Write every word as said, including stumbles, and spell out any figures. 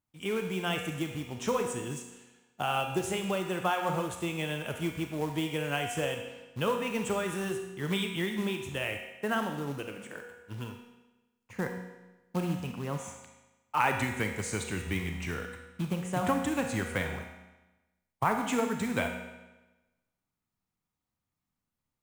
it would be nice to give people choices. Uh, the same way that if I were hosting and a few people were vegan and I said, no vegan choices, you're meat, you're eating meat today, then I'm a little bit of a jerk. Mm-hmm. True. What do you think, Wheels? I do think the sister's being a jerk. You think so? Don't do that to your family. Why would you ever do that?